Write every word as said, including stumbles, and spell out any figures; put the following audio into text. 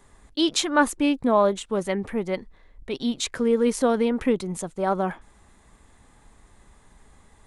Each, it must be acknowledged, was imprudent, but each clearly saw the imprudence of the other.